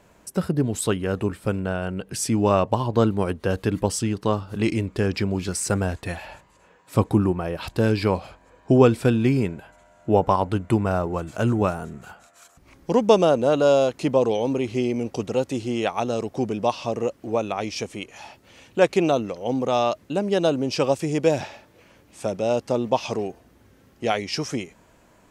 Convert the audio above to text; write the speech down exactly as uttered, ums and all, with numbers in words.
يستخدم الصياد الفنان سوى بعض المعدات البسيطة لإنتاج مجسماته، فكل ما يحتاجه هو الفلين وبعض الدمى والألوان. ربما نال كبر عمره من قدرته على ركوب البحر والعيش فيه، لكن العمر لم ينل من شغفه به، فبات البحر يعيش فيه.